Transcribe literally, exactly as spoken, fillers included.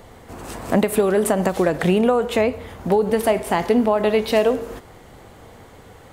అంటే ఫ్లోరల్స్ అంతా కూడా గ్రీన్లో వచ్చాయి. Both the side satin border ఇచ్చారు.